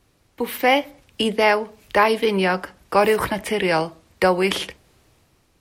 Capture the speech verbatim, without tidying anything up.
Bwffe, iddew, dau feiniog, goruwch naturiol, dowyllt.